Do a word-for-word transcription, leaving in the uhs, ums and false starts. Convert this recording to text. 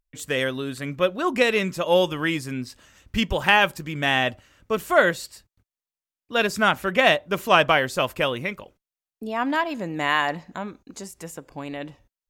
which they are losing, but we'll get into all the reasons people have to be mad. But first, let us not forget the fly by herself Kelly Hinkle. Yeah, I'm not even mad. I'm just disappointed.